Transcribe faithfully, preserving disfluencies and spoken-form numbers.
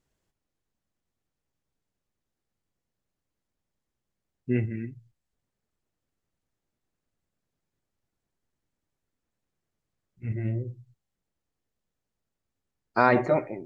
Uhum. Uhum. Ah, então.